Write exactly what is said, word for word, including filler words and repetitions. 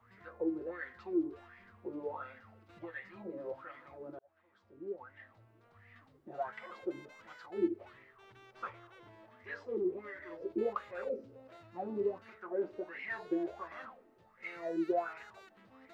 over there too, we want to get an email from me when I post a new one. And I post them once a week. So, this one here is in place. I only want to get the rest of the headband for now. And, uh,